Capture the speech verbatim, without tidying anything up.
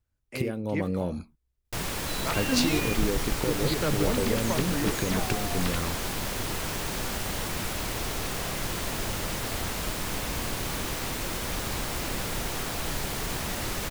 Kiang'om-ang'om. Hachi oriyo kikodo wato yandi uke mtungu nyao.